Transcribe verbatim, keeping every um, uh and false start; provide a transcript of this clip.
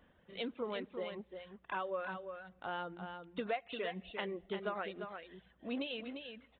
influencing, influencing our, our um, um, direction, direction and design. And design. We need, we need